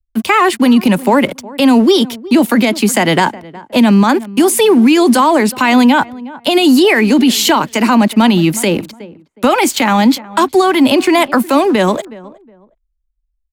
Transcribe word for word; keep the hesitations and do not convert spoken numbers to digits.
cash when you can afford it. In a week, you'll forget you set it up. In a month, you'll see real dollars piling up. In a year, you'll be shocked at how much money you've saved. Bonus challenge: upload an internet or phone bill